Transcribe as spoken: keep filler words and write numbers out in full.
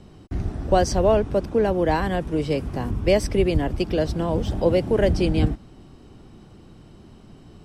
Qualsevol pot col·laborar en el projecte, bé escrivint articles nous o bé corregint i ampliant